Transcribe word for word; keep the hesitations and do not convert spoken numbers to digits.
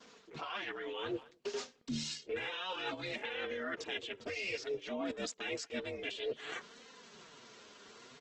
Hi, everyone. Now that we have your attention, please enjoy this Thanksgiving mission.